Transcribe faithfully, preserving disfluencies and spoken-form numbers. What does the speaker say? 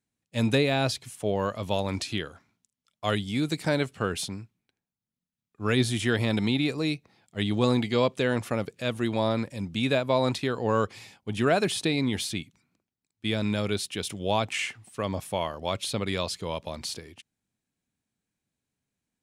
and they ask for a volunteer. Are you the kind of person, raises your hand immediately? Are you willing to go up there in front of everyone and be that volunteer? Or would you rather stay in your seat, be unnoticed, just watch from afar, watch somebody else go up on stage?